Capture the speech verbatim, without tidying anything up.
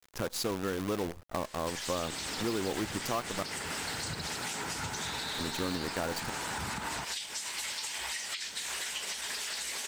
touch so very little of, of uh, really what we could talk about the journey that got us.